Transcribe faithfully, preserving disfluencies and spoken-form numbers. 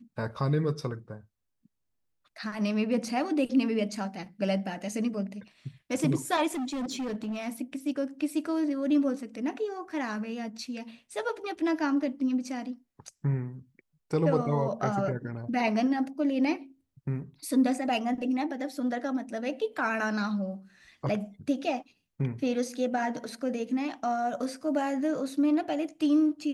है, खाने में अच्छा लगता है। खाने में भी अच्छा है, वो देखने में भी अच्छा होता है, गलत बात है, ऐसे नहीं बोलते। वैसे भी सारी सब्जियां अच्छी होती हैं, ऐसे किसी को किसी को वो नहीं बोल सकते ना कि वो खराब है या अच्छी है। सब अपने अपना काम करती हैं बेचारी। हम्म। चलो बताओ तो आप कैसे अ, क्या करना है। बैंगन आपको लेना है। हम्म। सुंदर सा बैंगन दिखना है, मतलब सुंदर का मतलब है कि काड़ा ना हो, लाइक, अच्छा। ठीक है। हम्म। फिर उसके बाद उसको देखना है, और उसको बाद उसमें ना पहले तीन